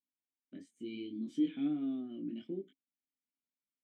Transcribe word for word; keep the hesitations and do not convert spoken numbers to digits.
بس النصيحة من أخوك